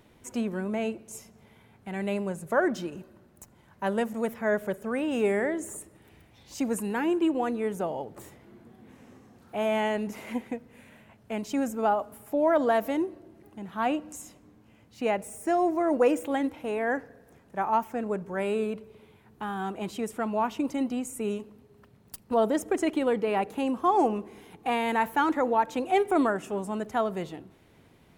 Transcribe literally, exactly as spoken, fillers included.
roommate, and her name was Virgie. I lived with her for three years. She was ninety-one years old, and, and she was about four eleven in height. She had silver waist-length hair that I often would braid, um, and she was from Washington, D C Well, this particular day, I came home, and I found her watching infomercials on the television.